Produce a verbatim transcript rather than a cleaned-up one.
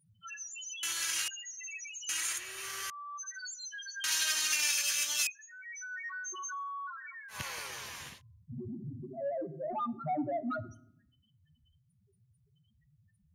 Combat.